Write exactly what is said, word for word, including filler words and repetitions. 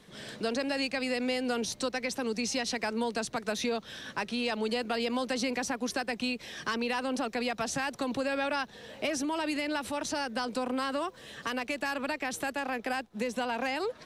Doncs hem de dir que, evidentment, doncs, tota aquesta notícia ha aixecat molta expectació aquí a Mollet. Veiem molta gent que s'ha acostat aquí a mirar doncs, el que havia passat. Com podeu veure, és molt evident la força del tornado en aquest arbre que ha estat arrencat des de l'arrel.